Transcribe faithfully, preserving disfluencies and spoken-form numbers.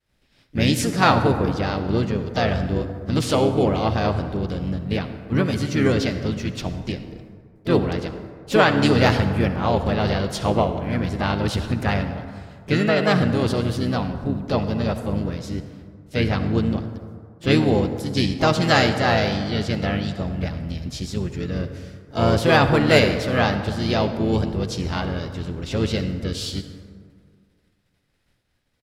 每一次开完会回家，我都觉得我带了很多很多收获，然后还有很多的能量。我觉得每次去热线都是去充电的。对我来讲，虽然离我家很远，然后我回到家都超爆玩，因为每次大家都喜欢开很晚。可是那个那很多的时候就是那种互动跟那个氛围是非常温暖的。所以我自己到现在在热线担任义工两年，其实我觉得，呃，虽然会累，虽然就是要播很多其他的，就是我的休闲的时。